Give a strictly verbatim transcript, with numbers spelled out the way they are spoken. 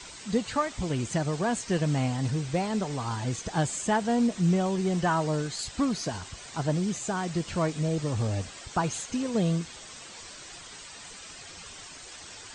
Detroit police have arrested a man who vandalized a seven million dollars spruce-up of an East Side Detroit neighborhood by stealing